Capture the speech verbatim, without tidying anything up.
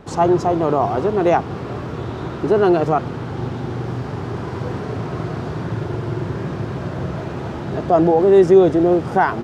Xanh xanh đỏ đỏ rất là đẹp, rất là nghệ thuật. Toàn bộ cái dây dưa chúng tôi khảm